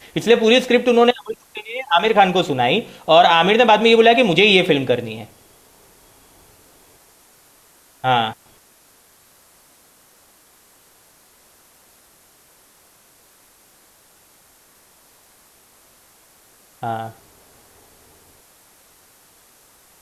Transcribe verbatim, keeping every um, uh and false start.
इसलिए पूरी स्क्रिप्ट उन्होंने आमिर खान को सुनाई और आमिर ने बाद में ये बोला कि मुझे ये फिल्म करनी है। हाँ हाँ